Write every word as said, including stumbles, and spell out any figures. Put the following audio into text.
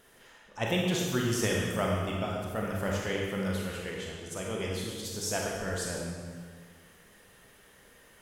I think just frees him from the from the frustration from those frustrations. It's like, okay, this was just a separate person.